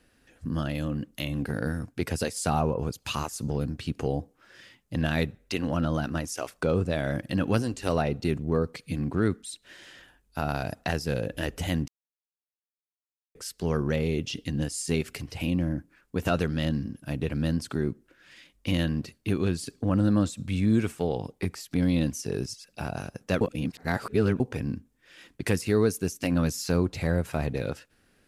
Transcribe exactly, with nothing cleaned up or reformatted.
my own anger because I saw what was possible in people, and I didn't want to let myself go there. And it wasn't until I did work in groups uh, as a, an attendee, explore rage in this safe container with other men. I did a men's group, and it was one of the most beautiful experiences uh, that was really open, because here was this thing I was so terrified of.